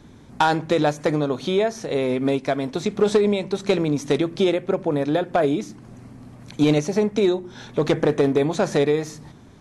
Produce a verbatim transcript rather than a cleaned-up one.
ante las tecnologías, eh, medicamentos y procedimientos que el Ministerio quiere proponerle al país, y en ese sentido lo que pretendemos hacer es